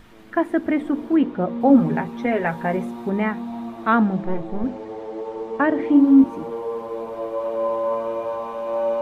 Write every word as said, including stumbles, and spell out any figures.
ca să presupui că omul acela care spunea am văzut ar fi mințit.